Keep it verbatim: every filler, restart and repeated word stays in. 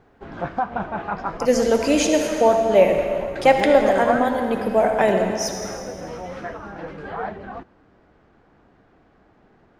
It is the location of Port Blair, capital of the Andaman and Nicobar Islands.